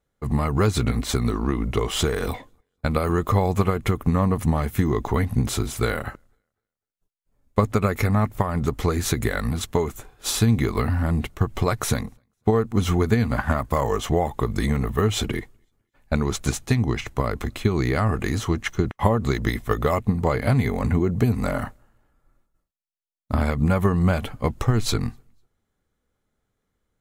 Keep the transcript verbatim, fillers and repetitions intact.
of my residence in the Rue d'Ossel, and I recall that I took none of my few acquaintances there. But that I cannot find the place again is both singular and perplexing, for it was within a half-hour's walk of the university, and was distinguished by peculiarities which could hardly be forgotten by anyone who had been there. I have never met a person